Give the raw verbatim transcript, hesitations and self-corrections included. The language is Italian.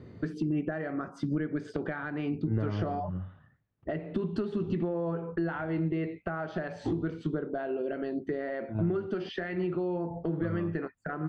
questi militari ammazzi pure questo cane in tutto no. ciò. È tutto su tipo la vendetta, cioè super super bello, veramente eh. molto scenico, ovviamente uh-huh. non sarà